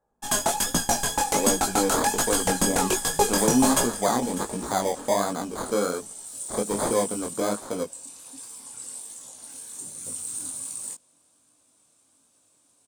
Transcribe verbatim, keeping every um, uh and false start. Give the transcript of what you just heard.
The way to do that before we begin. The windmasses' wagons can travel far and undisturbed, but they show up in the dust for the